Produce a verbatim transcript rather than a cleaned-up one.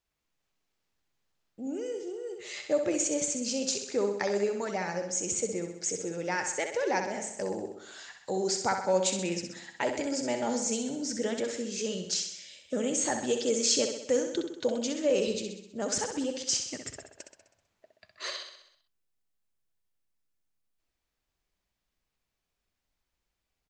Uhum. Eu pensei assim: "Gente", porque eu aí eu dei uma olhada, não sei se você deu você foi olhar, você deve ter olhado, né, as o os pacote mesmo. Aí tem uns menorzinho, uns grande, eu falei: "Gente, eu nem sabia que existia tanto tom de verde, não sabia que tinha tanto".